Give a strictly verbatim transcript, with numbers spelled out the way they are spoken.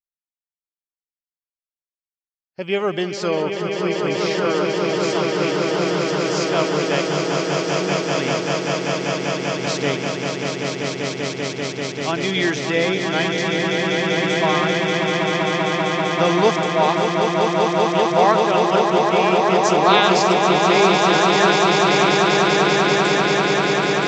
Have you ever been so completely sure of something, discovery that you on New Year's Day, nineteen eighty-five, the Luftwaffe embarked on what would be its last